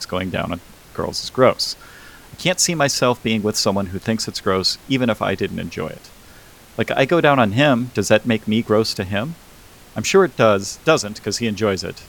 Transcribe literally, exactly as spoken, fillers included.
going down on girls is gross. I can't see myself being with someone who thinks it's gross, even if I didn't enjoy it. Like, I go down on him, does that make me gross to him? I'm sure it does, doesn't, because he enjoys it.